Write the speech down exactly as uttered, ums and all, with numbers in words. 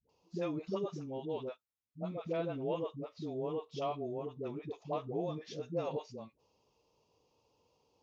سوي يخلّص الموضوع ده، أمّا فعلًا ورّط نَفْسه وورّط شعبه وورّط دولته في حرب هو مش قدّها أصلًا.